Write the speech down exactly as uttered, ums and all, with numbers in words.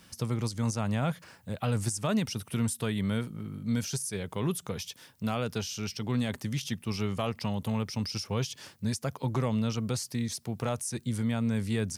testowych rozwiązaniach, ale wyzwanie, przed którym stoimy, my wszyscy jako ludzkość, no ale też szczególnie aktywiści, którzy walczą o tą lepszą przyszłość, no jest tak ogromne, że bez tej współpracy i wymiany wiedzy